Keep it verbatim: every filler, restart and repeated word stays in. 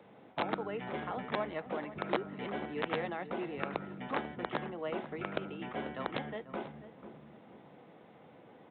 Walk away from California for an exclusive interview here in our studio. Plus, we're giving away free C Ds, so don't miss it.